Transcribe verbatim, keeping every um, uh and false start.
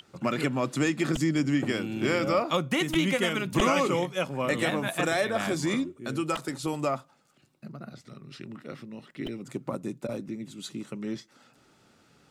Maar ik heb hem al twee keer gezien dit weekend. Mm. Ja, toch? Oh, dit, dit weekend, weekend hebben we natuurlijk Broer, echt waar. Ik heb hem vrijdag gezien. En toen dacht ik zondag... Nee, maar nou, misschien moet ik even nog een keer... Want ik heb een paar detaildingetjes misschien gemist.